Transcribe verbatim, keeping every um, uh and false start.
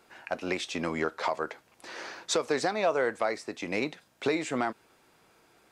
at least you know you're covered. So if there's any other advice that you need, please remember